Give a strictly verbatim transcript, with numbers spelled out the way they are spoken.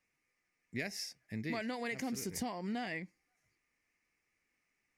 Yes, indeed. Well, not when it Absolutely. comes to Tom, no.